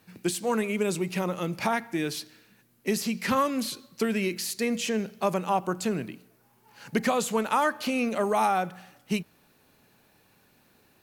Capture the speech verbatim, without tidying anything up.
this morning, even as we kind of unpack this, is he comes through the extension of an opportunity. Because when our King arrived, he